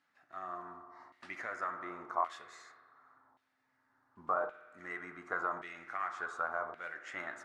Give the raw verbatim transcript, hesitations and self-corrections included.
Um, because I'm being cautious. But maybe because I'm being cautious, I have a better chance